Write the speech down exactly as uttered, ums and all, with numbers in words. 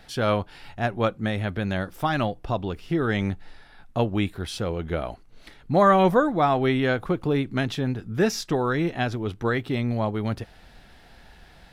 So at what may have been their final public hearing a week or so ago. Moreover, while we uh, quickly mentioned this story as it was breaking while we went to